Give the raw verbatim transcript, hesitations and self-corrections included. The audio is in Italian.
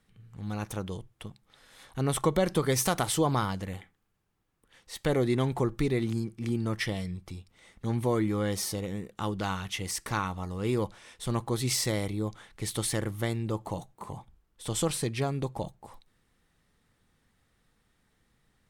non me l'ha tradotto. Hanno scoperto che è stata sua madre. Spero di non colpire gli, gli innocenti. Non voglio essere audace, scavalo, e io sono così serio che sto servendo cocco. Sto sorseggiando cocco.